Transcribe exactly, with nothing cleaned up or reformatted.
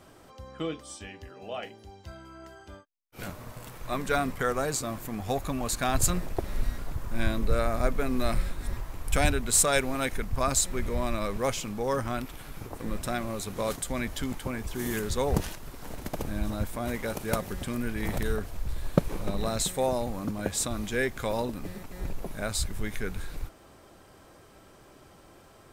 could save your life. I'm John Paradise. I'm from Holcomb, Wisconsin, and uh, I've been uh, trying to decide when I could possibly go on a Russian boar hunt from the time I was about twenty-two, twenty-three years old. And I finally got the opportunity here uh, last fall when my son Jay called and asked if we could